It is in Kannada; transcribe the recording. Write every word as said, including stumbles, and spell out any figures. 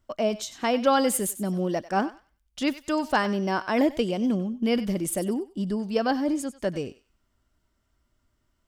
ಎಚ್ ಹೈಡ್ರಾಲಿಸಿಸ್‌ನ ಮೂಲಕ ಟ್ರಿಪ್ಟೊಫಾನಿನ ಅಳತೆಯನ್ನು ನಿರ್ಧರಿಸಲು ಇದು ವ್ಯವಹರಿಸುತ್ತದೆ.